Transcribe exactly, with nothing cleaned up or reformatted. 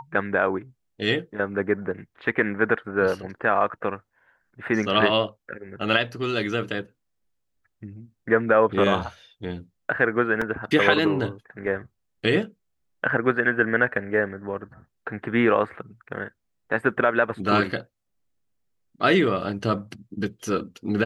جامدة أوي. ايه جامدة جدا، تشيكن انفيدرز بس ممتعة أكتر. فيدنج الصراحه فريندلي اه أجمد. انا لعبت كل الاجزاء بتاعتها. مهم. جامدة أوي ياه بصراحة. ياه. آخر جزء نزل في حتى حاليا. برضه كان جامد. ايه آخر جزء نزل منها كان جامد برضه. كان كبير أصلا كمان. تحس إنك بتلعب لعبة ده ستوري. ك... ايوه انت بت...